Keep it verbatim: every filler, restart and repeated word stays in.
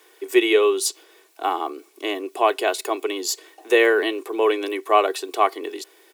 videos um, and podcast companies there and promoting the new products and talking to these.